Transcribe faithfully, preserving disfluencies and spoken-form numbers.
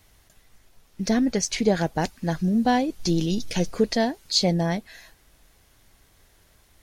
Damit ist Hyderabad nach Mumbai, Delhi, Kalkutta, Chennai